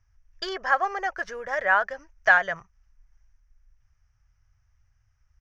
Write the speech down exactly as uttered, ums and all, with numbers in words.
ఈ భవమునకు జూడ రాగం తాళం.